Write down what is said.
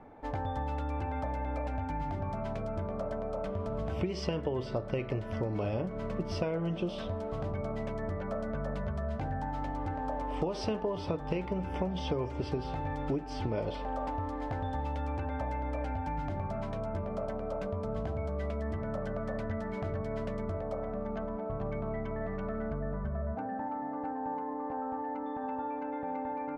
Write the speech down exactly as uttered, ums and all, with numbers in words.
Three samples are taken from air with syringes. Four samples are taken from surfaces with smears.